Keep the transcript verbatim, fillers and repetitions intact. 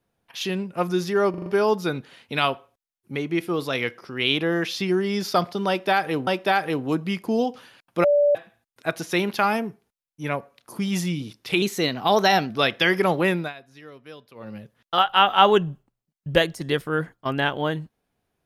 action of the Zero builds. And, you know, maybe if it was like a creator series, something like that, it like that, it would be cool. But at the same time, you know, Queasy, Tayson, all them, like they're gonna win that Zero build tournament. I, I I would beg to differ on that one.